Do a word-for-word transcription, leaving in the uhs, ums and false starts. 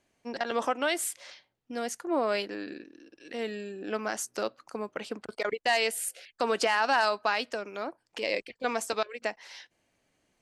A lo mejor no es, no es como el, el- lo más top, como por ejemplo que ahorita es como Java o Python, ¿no? Que, que es lo más top ahorita.